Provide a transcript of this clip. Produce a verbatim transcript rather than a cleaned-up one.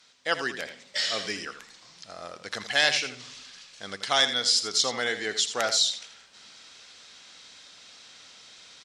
every day of the year. Uh, the compassion and the kindness that so many of you express